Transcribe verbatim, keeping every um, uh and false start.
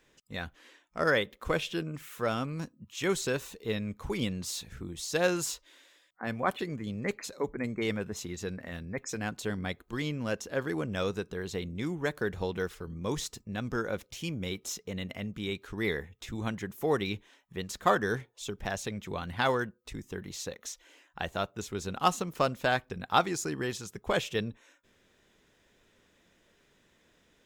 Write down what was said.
Yeah. All right. Question from Joseph in Queens, who says, I'm watching the Knicks opening game of the season, and Knicks announcer Mike Breen lets everyone know that there is a new record holder for most number of teammates in an N B A career, two hundred forty, Vince Carter, surpassing Juwan Howard, two thirty-six. I thought this was an awesome fun fact and obviously raises the question,